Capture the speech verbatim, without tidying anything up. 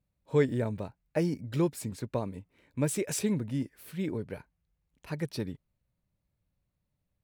ꯍꯣꯏ ꯏꯌꯥꯝꯕ, ꯑꯩ ꯒ꯭ꯂꯣꯚꯁꯤꯡꯁꯨ ꯄꯥꯝꯃꯤ꯫ ꯃꯁꯤ ꯑꯁꯦꯡꯕꯒꯤ ꯐ꯭ꯔꯤ ꯑꯣꯏꯕ꯭ꯔꯥ? ꯊꯥꯒꯠꯆꯔꯤ!